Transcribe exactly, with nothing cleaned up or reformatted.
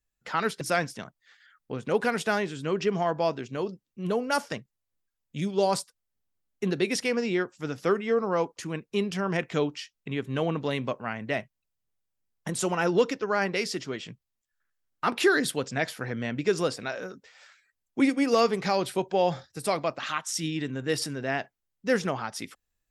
Connor sign stealing. Well, there's no Connor Stalions. There's no Jim Harbaugh. There's no, no nothing. You lost in the biggest game of the year for the third year in a row to an interim head coach, and you have no one to blame but Ryan Day. And so when I look at the Ryan Day situation, I'm curious what's next for him, man, because listen, I, we, we love in college football to talk about the hot seat and the this and the that. There's no hot seat.